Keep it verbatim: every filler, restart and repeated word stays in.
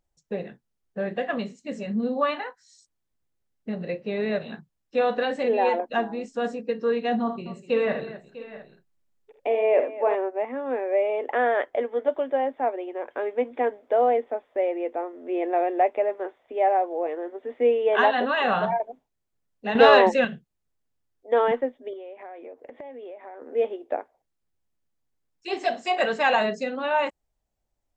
Espera, pero ahorita que me dices que sí es muy buena, tendré que verla. ¿Qué otra serie claro, has claro. visto así que tú digas, no, tienes que verla? Eh, bueno, déjame ver. Ah, El mundo oculto de Sabrina. A mí me encantó esa serie también. La verdad que demasiada buena. No sé si... Ah, la nueva. La nueva no, versión. No, esa es vieja. Yo, esa es vieja, viejita. Sí, sí, sí, pero o sea, la versión nueva es